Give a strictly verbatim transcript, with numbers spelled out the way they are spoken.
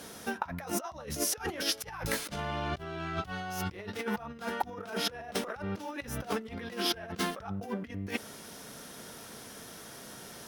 Оказалось, все ништяк. Спели вам на кураже про туристов неглиже, про убитых